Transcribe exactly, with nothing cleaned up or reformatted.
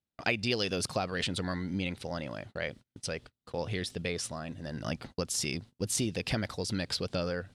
ideally those collaborations are more meaningful anyway, right? It's like, cool, here's the baseline, and then like let's see let's see the chemicals mix with other